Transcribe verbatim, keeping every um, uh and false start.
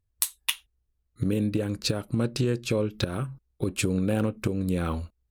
Min dyang cak matye col tar ocung neno tung nyao.